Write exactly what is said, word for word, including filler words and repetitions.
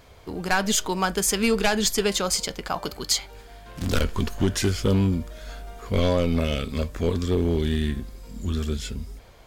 u Gradišku, mada se vi u Gradišci već osjećate kao kod kuće. Da, kod kuće sam, hvala na, na pozdravu i uzvraćam.